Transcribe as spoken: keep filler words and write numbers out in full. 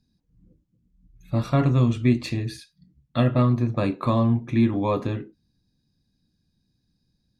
Fajardo's beaches are bounded by calm, clear water.